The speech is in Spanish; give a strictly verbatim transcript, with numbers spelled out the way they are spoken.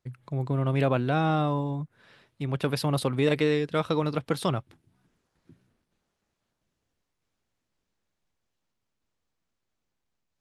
Como que uno no mira para el lado y muchas veces uno se olvida que trabaja con otras personas.